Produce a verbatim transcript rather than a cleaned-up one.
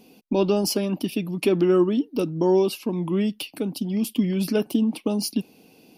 Modern scientific vocabulary that borrows from Greek continues to use Latin transliteration.